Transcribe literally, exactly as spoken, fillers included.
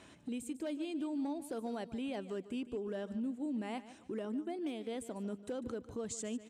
Les citoyens d'Aumont seront appelés à voter pour leur nouveau maire ou leur nouvelle mairesse en octobre prochain.